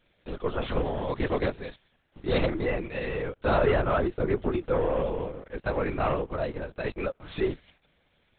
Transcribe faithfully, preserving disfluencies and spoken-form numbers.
el Cosaso, ¿qué es lo que haces? Bien, bien, eh, todavía no ha visto que Purito está poniendo algo por ahí que la está viendo. Sí.